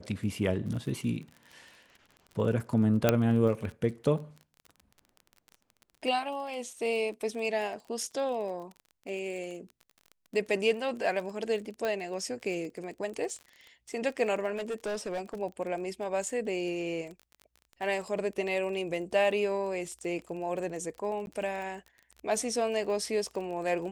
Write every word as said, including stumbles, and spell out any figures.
artificial. No sé si podrás comentarme algo al respecto. Claro, este, pues mira, justo eh, dependiendo de- a lo mejor del tipo de negocio que, que me cuentes, siento que normalmente todos se van como por la misma base de a lo mejor de tener un inventario, este, como órdenes de compra, más si son negocios como de algún